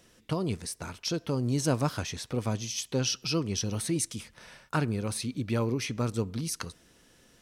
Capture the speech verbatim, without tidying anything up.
To nie wystarczy, to nie zawaha się sprowadzić też żołnierzy rosyjskich. Armie Rosji i Białorusi bardzo blisko.